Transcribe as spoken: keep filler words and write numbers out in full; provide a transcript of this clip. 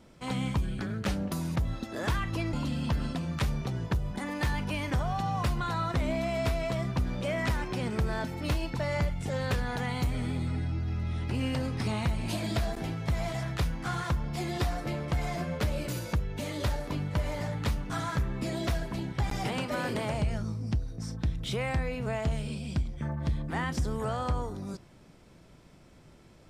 Cherry red, match the rose.